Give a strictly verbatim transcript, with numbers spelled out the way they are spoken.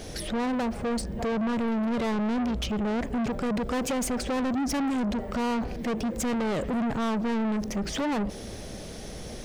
sexual a fost mare unirea medicilor, pentru că educația sexuală nu înseamnă educa fetițele în a avea un act sexual.